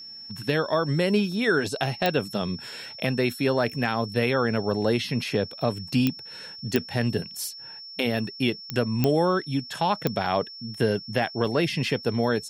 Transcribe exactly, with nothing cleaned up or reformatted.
there are many years ahead of them, and they feel like now they are in a relationship of deep dependence. And it, the more you talk about the that relationship, the more it's